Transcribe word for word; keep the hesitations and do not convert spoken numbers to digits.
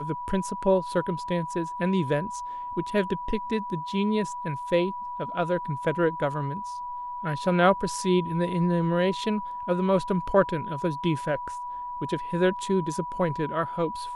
of the principal circumstances and events which have depicted the genius and fate of other Confederate governments. I shall now proceed in the enumeration of the most important of those defects which have hitherto disappointed our hopes